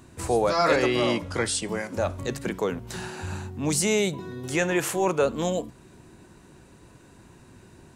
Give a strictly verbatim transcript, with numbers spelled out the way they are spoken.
Старая и красивая. Да, это прикольно. Музей Генри Форда, ну...